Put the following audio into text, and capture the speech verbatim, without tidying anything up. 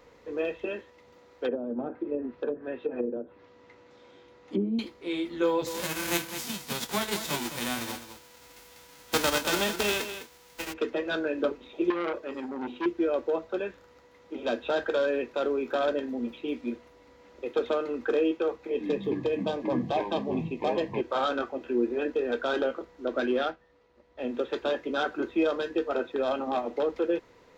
meses, pero además tienen tres meses de gracia. ¿Y eh, los requisitos cuáles son, Gerardo? Fundamentalmente que tengan el domicilio en el municipio de Apóstoles y la chacra debe estar ubicada en el municipio. Estos son créditos que se sustentan con tasas municipales que pagan los contribuyentes de acá de la localidad. Entonces está destinada exclusivamente para ciudadanos de Apóstoles